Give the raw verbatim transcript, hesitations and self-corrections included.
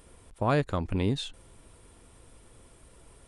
fire companies,